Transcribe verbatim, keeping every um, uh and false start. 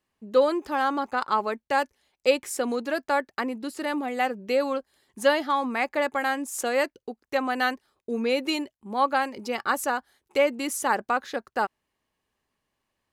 दोन थळां म्हाका आवडटात एक समुद्र तट आनी दुसरें म्हणल्यार देवूळ जंय हांव मेकळेपणान सयत उक्त्या मनान उमेदीन मोगान जें आसा ते दीस सारपाक शकता